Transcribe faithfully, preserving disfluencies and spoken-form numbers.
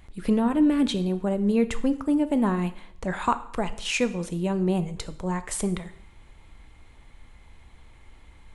You cannot imagine in what a mere twinkling of an eye their hot breath shrivels a young man into a black cinder.